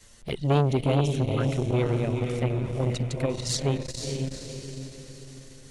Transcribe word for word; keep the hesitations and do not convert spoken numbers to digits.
It leaned against them like a weary old thing wanting to go to sleep.